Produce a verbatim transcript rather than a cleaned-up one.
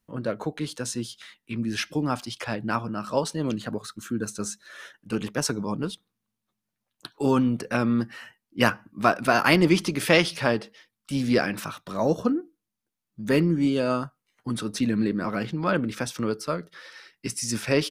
Und da gucke ich, dass ich eben diese Sprunghaftigkeit nach und nach rausnehme und ich habe auch das Gefühl, dass das deutlich besser geworden ist. Und ähm, ja, weil, weil eine wichtige Fähigkeit, die wir einfach brauchen, wenn wir unsere Ziele im Leben erreichen wollen, bin ich fest von überzeugt, ist diese Fähigkeit,